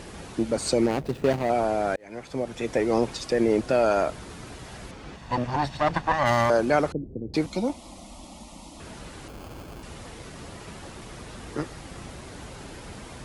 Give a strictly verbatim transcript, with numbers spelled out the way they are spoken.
بس انا قعدت فيها يعني، رحت مرتين تقريبا، ما رحتش تاني. انت الدروس بتاعتك آه، ليها علاقه بالكاراتيه كده؟